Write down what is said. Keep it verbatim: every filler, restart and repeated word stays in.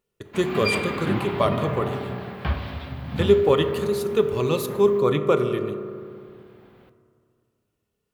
ଏତେ କଷ୍ଟ କରିକି ପାଠ ପଢ଼ିଲି, ହେଲେ ପରୀକ୍ଷାରେ ସେତେ ଭଲ ସ୍କୋର କରିପାରିଲିନି।